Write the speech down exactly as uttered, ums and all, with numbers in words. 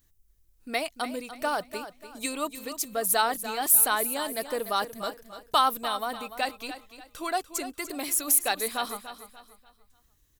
ਮੈਂ ਅਮਰੀਕਾ ਅਤੇ ਯੂਰਪ ਵਿੱਚ ਬਾਜ਼ਾਰ ਦੀਆਂ ਸਾਰੀਆਂ ਨਕਰਵਾਤਮਕ ਭਾਵਨਾਵਾਂ ਦੇ ਕਰਕੇ ਥੋੜ੍ਹਾ ਚਿੰਤਤ ਮਹਿਸੂਸ ਕਰ ਰਿਹਾ ਹਾਂ।